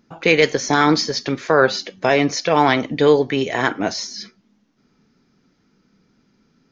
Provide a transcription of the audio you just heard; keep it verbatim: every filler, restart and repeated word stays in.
Updated the sound system first by installing Dolby Atmos.